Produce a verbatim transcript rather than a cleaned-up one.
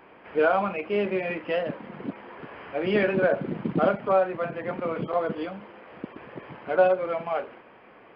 விராம நிகேதிக்க நிறைய எழுதுகிறார். பரத்வாதி பஞ்சகம்ன்ற ஒரு ஸ்லோகத்தையும் நடாதுரம்மாள்